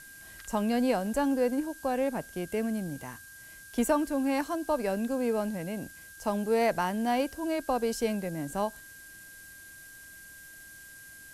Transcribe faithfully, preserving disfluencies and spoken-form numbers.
정년이 연장되는 효과를 받기 때문입니다. 기성총회 헌법연구위원회는 정부의 만나이 통일법이 시행되면서